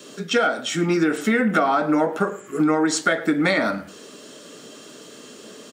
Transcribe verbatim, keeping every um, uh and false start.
The judge, who neither feared God nor, per, nor respected man.